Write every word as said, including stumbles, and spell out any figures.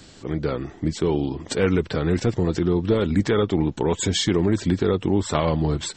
წლიდან მიწვეულ მწერლებთან ერთად მონაწილეობდა ლიტერატურულ პროცესში, რომელიც ლიტერატურულ საღამოებს